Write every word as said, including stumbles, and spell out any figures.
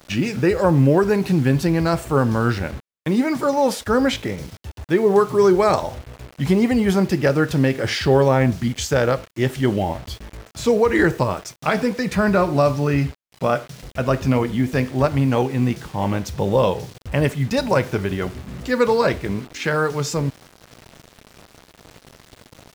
G, they are more than convincing enough for immersion. And even for a little skirmish game, they would work really well. You can even use them together to make a shoreline beach setup if you want. So what are your thoughts? I think they turned out lovely, but I'd like to know what you think. Let me know in the comments below. And if you did like the video, give it a like and share it with some